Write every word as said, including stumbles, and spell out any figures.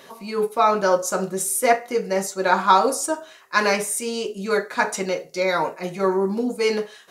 You found out some deceptiveness with a house, and I see you're cutting it down and you're removing